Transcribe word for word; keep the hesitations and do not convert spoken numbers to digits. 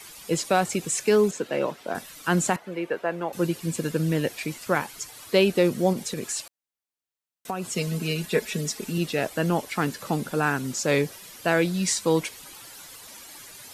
is firstly the skills that they offer, and secondly that they're not really considered a military threat. They don't want to ex- fighting the Egyptians for Egypt. They're not trying to conquer land, so they're a useful